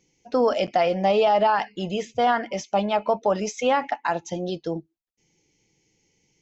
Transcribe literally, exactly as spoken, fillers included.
eta Hendaiara iristean Espainiako poliziak hartzen ditu.